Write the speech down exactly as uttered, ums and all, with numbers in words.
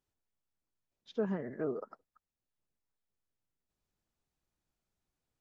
是很热。